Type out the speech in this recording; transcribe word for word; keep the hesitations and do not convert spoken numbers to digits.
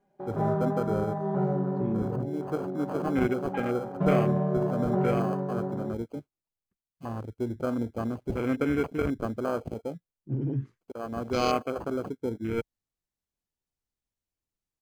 Le encanta la bachata. Se van allá para hacer la supervida.